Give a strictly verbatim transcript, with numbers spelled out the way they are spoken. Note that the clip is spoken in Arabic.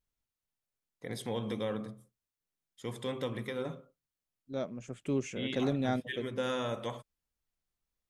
كان اسمه اولد جارد. شفته انت قبل كده ده؟ لا ما شفتوش، في كلمني عنه كده. الفيلم ده تحفة.